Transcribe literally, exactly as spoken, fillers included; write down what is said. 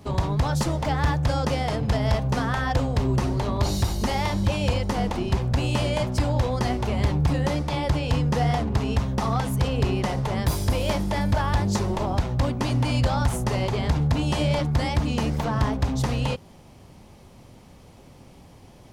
A sok átlag embert már úgy unom, nem érthetik, miért jó nekem könnyedén venni az életem. Miért nem bánt soha, hogy mindig azt tegyem, miért nekik fáj, s miért